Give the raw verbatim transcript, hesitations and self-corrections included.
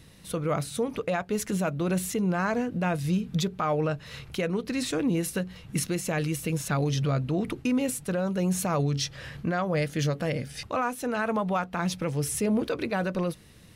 sobre o assunto é a pesquisadora Sinara Davi de Paula, que é nutricionista, especialista em saúde do adulto e mestranda em saúde na U F J F. Olá, Sinara, uma boa tarde para você. Muito obrigada pela